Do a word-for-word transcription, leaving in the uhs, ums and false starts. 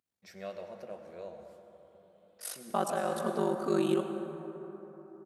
중요하다고 하더라고요. 맞아요. 저도 그 이론